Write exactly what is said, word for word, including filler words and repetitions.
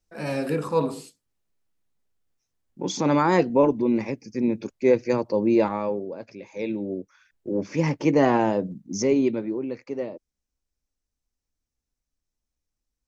آه غير خالص. بص انا معاك برضو ان حته ان تركيا فيها طبيعه واكل حلو، وفيها كده زي ما بيقول لك كده